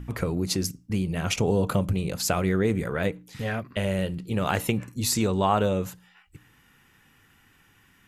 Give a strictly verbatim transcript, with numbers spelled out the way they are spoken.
Aramco, which is the national oil company of Saudi Arabia, right? Yeah. And, you know, I think you see a lot of